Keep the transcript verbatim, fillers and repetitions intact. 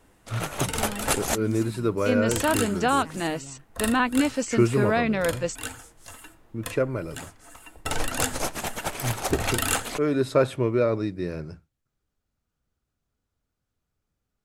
Önerisi de bayağı. In the sudden darkness, the magnificent corona of the... Mükemmel adam. Öyle saçma bir adıydı yani.